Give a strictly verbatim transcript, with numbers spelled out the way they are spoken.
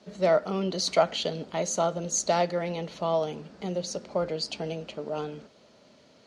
Of their own destruction, I saw them staggering and falling, and their supporters turning to run.